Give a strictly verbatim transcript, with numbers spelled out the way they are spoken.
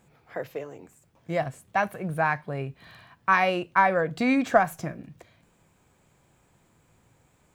her feelings. Yes, that's exactly. I, I wrote, do you trust him?